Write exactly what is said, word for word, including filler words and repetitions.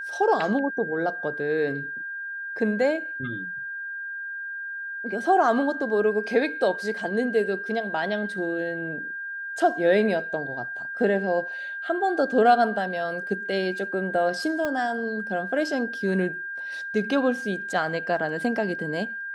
서로 아무것도 몰랐거든. 근데 음, 이게 서로 아무것도 모르고 계획도 없이 갔는데도 그냥 마냥 좋은 첫 여행이었던 것 같아. 그래서 한 번 더 돌아간다면 그때 조금 더 신선한 그런 프레시한 기운을 느껴볼 수 있지 않을까라는 생각이 드네.